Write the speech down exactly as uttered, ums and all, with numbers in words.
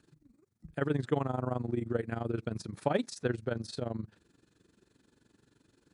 everything's going on around the league right now. There's been some fights. There's been some